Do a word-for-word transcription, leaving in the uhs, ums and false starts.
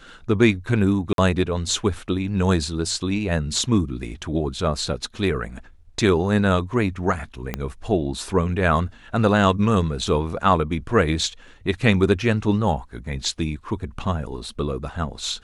The big canoe glided on swiftly, noiselessly, and smoothly towards Ursat's clearing, till in a great rattling of poles thrown down, and the loud murmurs of Allah be praised, it came with a gentle knock against the crooked piles below the house,